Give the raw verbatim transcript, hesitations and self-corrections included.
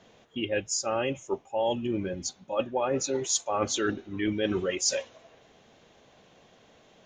He had signed for Paul Newman's Budweiser-sponsored Newman Racing.